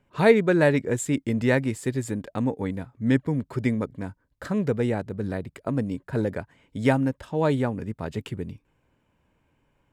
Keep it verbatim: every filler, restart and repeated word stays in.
ꯍꯥꯏꯔꯤꯕ ꯂꯥꯏꯔꯤꯛ ꯑꯁꯤ ꯏꯟꯗꯤꯌꯥꯒꯤ ꯁꯤꯇꯤꯖꯦꯟ ꯑꯃ ꯑꯣꯏꯅ ꯃꯤꯄꯨꯝ ꯈꯨꯗꯤꯡꯃꯛꯅ ꯈꯪꯗꯕ ꯌꯥꯗꯕ ꯂꯥꯏꯔꯤꯛ ꯑꯃꯅꯤ ꯈꯜꯂꯒ ꯌꯥꯝꯅ ꯊꯋꯥꯏ ꯌꯥꯎꯅꯗꯤ ꯄꯥꯖꯈꯤꯕꯅꯤ꯫